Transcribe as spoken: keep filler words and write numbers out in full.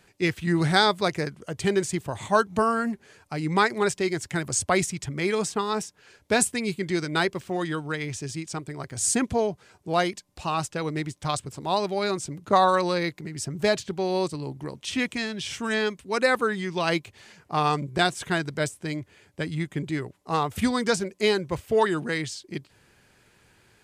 If you have like a, a tendency for heartburn, uh, you might want to stay against kind of a spicy tomato sauce. Best thing you can do the night before your race is eat something like a simple, light pasta with maybe tossed with some olive oil and some garlic, maybe some vegetables, a little grilled chicken, shrimp, whatever you like. Um, that's kind of the best thing that you can do. Uh, fueling doesn't end before your race. It